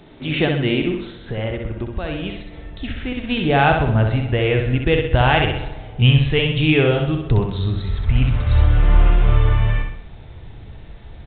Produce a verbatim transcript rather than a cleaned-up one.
de Janeiro, cérebro do país, que fervilhavam as ideias libertárias, incendiando todos os espíritos.